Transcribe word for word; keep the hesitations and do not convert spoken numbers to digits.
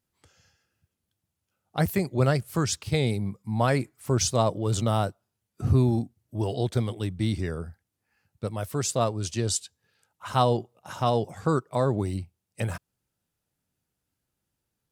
I think when I first came, my first thought was not who will ultimately be here, but my first thought was just how how hurt are we, and